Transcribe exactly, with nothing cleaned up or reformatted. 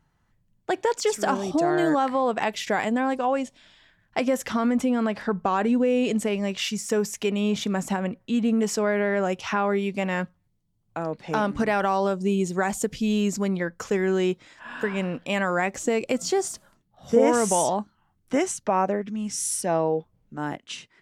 Like, that's just really a whole dark. new level of extra. And they're like always, I guess, commenting on like her body weight and saying like she's so skinny, she must have an eating disorder. Like, how are you gonna oh, um, put out all of these recipes when you're clearly freaking anorexic? It's just horrible. This, this bothered me so much